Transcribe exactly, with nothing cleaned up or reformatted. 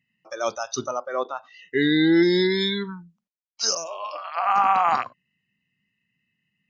pelota, chuta la pelota. Y...